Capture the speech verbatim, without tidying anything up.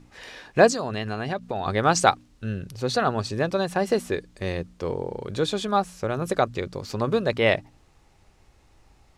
ラジオをねななひゃっぽん上げました。うん、そしたらもう自然とね再生数、えー、っと上昇します。それはなぜかっていうと、その分だけ